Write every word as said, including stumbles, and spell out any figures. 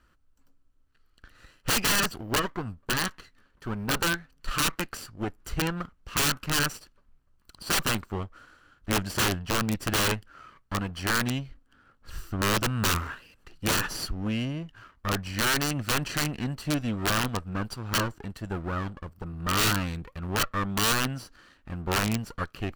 Hey guys, welcome back to another Topics with Tim podcast. So thankful that you've decided to join me today on a journey through the mind. Yes, we are journeying, venturing into the realm of mental health, into the realm of the mind, and what our minds and brains are capable